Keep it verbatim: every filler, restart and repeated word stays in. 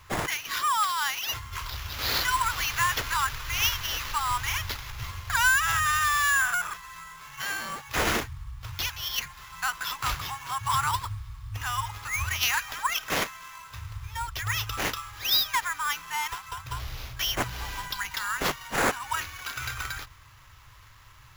Say hi? Surely that's not baby vomit. Ah! Uh, gimme a Coca-Cola bottle. No food and drink. No drink. Never mind then. These rule breakers. So